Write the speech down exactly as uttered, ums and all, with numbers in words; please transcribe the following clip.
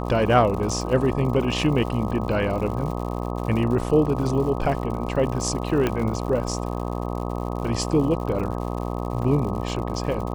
died out, as everything but his shoemaking did die out of him, and he refolded his little packet and tried to secure it in his breast. But he still looked at her, and gloomily shook his head.